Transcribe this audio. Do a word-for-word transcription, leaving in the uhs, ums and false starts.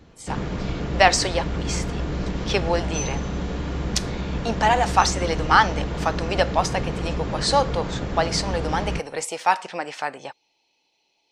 verso gli acquisti, che vuol dire imparare a farsi delle domande. Ho fatto un video apposta che ti linko qua sotto su quali sono le domande che dovresti farti prima di fare degli acquisti.